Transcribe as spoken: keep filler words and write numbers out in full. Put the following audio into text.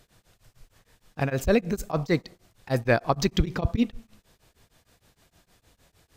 And I'll select this object as the object to be copied.